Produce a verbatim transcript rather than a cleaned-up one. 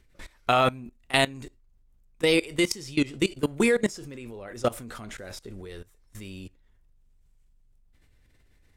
Um, and they this is usually the, the weirdness of medieval art is often contrasted with the